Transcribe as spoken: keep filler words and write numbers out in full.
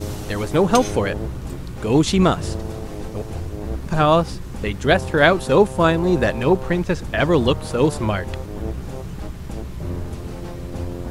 There was no help for it. Go she must. The palace, they dressed her out so finely that no princess ever looked so smart.